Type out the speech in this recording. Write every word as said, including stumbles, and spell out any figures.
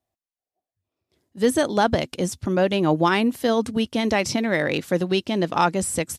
Visit Lubbock is promoting a wine-filled weekend itinerary for the weekend of August sixth